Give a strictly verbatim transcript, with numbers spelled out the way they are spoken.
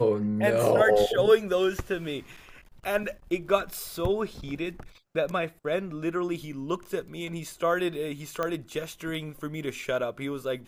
oh, no. and start showing those to me. And it got so heated that my friend literally, he looked at me and he started uh, he started gesturing for me to shut up. He was like,